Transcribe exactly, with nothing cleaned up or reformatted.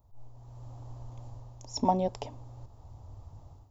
с монетки